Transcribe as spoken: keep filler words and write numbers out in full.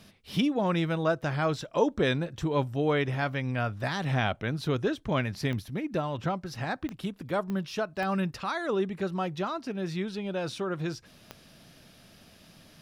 He won't even let the House open to avoid having uh, that happen. So at this point, it seems to me, Donald Trump is happy to keep the government shut down entirely because Mike Johnson is using it as sort of his